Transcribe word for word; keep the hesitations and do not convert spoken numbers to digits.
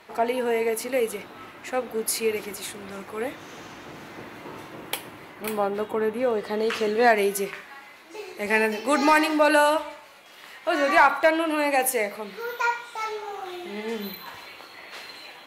সকালেই হয়ে গেছিলো, এই যে সব গুছিয়ে রেখেছি সুন্দর করে। এখন বন্ধ করে দিও, ওইখানেই খেলবে। আর এই যে এখানে গুড মর্নিং বলো। ও যদি আফটারনুন হয়ে গেছে এখন। হুম